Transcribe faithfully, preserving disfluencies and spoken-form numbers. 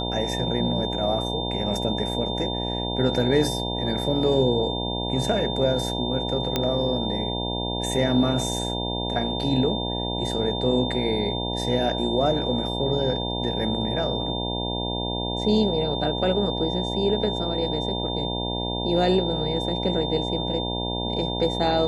a ese ritmo de trabajo que es bastante fuerte, pero tal vez en el fondo, quién sabe, puedas moverte a otro lado donde sea más tranquilo y sobre todo que sea igual o mejor de, de remunerado, ¿no? Sí, mira, tal cual como tú dices, sí lo he pensado varias veces porque igual, bueno, ya sabes que el retail siempre es pesado